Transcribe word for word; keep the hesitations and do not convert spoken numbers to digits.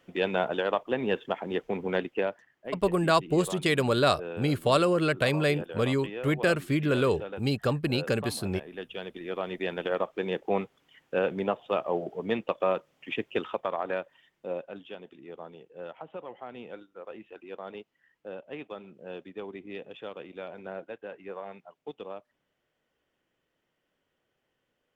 తప్పకుండా పోస్ట్ చేయడం వల్ల మీ ఫాలోవర్ల టైమ్లైన్ మరియు ట్విట్టర్ ఫీడ్లలో మీ కంపెనీ కనిపిస్తుంది. الجانب الإيراني حسن روحاني الرئيس الإيراني أيضا بدوره أشار إلى أن لدى إيران القدرة